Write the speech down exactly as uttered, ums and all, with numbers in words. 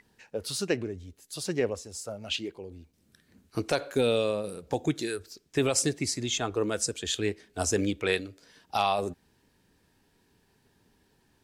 Co se teď bude dít? Co se děje vlastně s naší ekologií? No tak pokud ty vlastně ty sídliční aglomerace přešly na zemní plyn a